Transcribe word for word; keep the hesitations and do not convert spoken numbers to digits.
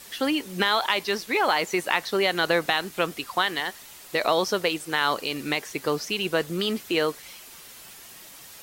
Actually, now I just realized it's actually another band from Tijuana. They're also based now in Mexico City, but Meanfield